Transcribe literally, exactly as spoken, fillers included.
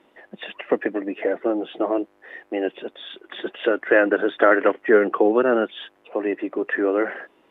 it's just for people to be careful in the snow. I mean, it's it's it's, it's a trend that has started up during COVID, and it's probably if you go to other